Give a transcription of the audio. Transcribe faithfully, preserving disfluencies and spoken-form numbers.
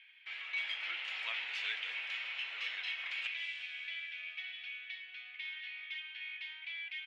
Loving the food, dude. Really good.